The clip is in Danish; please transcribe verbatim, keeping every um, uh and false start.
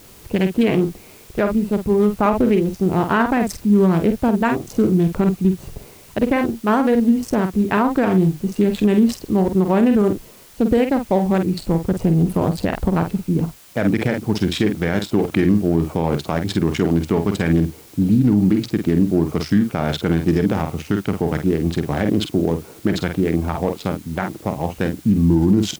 skal regeringen. Det oplyser både fagbevægelsen og arbejdsgivere efter lang tid med konflikt. Og det kan meget vel vise sig at blive afgørende, det siger journalist Morten Rønnelund, som dækker forhold i Storbritannien for os her på Radio fire. Jamen, det kan potentielt være et stort gennembrud for strejkesituationen i Storbritannien. Lige nu mest et gennembrud for sygeplejerskerne. Det er dem, der har forsøgt at få regeringen til forhandlingsbordet, mens regeringen har holdt sig langt på afstand i månedsvis.